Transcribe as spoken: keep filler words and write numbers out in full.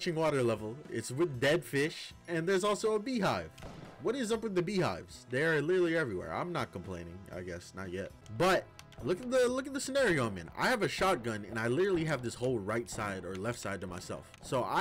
water level. It's with dead fish, and there's also a beehive. What is up with the beehives? They are literally everywhere. I'm not complaining, I guess, not yet. But look at the look at the scenario I'm in. I have a shotgun, and I literally have this whole right side or left side to myself. So I